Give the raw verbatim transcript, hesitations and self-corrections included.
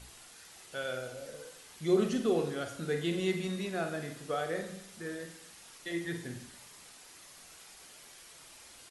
e, yorucu da olmuyor aslında. Gemiye bindiğin andan itibaren e, şeydesin.